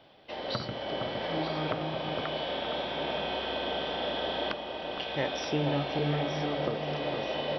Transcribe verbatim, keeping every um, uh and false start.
Can't see nothing myself.